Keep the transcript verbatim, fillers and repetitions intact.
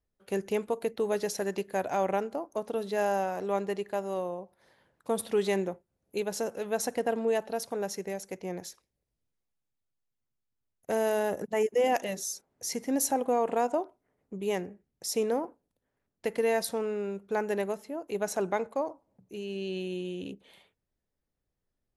que el tiempo que tú vayas a dedicar ahorrando, otros ya lo han dedicado construyendo y vas a, vas a quedar muy atrás con las ideas que tienes. Eh, la idea es, si tienes algo ahorrado, bien. Si no, te creas un plan de negocio y vas al banco y,